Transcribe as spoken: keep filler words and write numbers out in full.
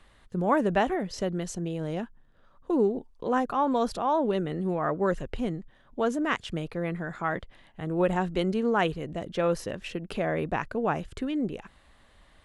"The more the better," said Miss Amelia, who, like almost all women who are worth a pin, was a matchmaker in her heart, and would have been delighted that Joseph should carry back a wife to India.